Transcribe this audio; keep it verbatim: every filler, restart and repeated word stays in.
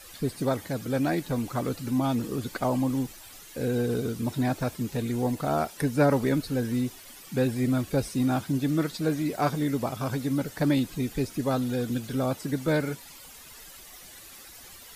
ፌስቲቫል ከብለናይቶም ካልኦት ድማ ዝቃወሙሉ ምክንያታት እንተልይዎም ካ ክዛረቡ እዮም ስለዚ በዚ መንፈስ ኢና ክንጅምር ስለዚ ኣኽሊሉ ባእኻ ክጅምር ከመይቲ ፌስቲቫል ምድላዋት ዝግበር